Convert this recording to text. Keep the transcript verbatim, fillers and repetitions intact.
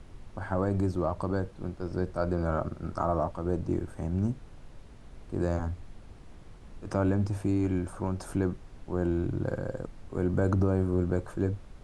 وحواجز وعقبات، وانت ازاي تعدي من الع- على العقبات دي، فاهمني كده يعني. اتعلمت فيه الفرونت فليب وال والباك دايف والباك فليب.